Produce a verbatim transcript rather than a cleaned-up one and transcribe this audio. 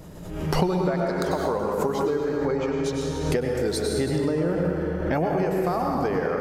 Pulling back the cover on the first layer of equations, getting to this hidden layer, and what we have found there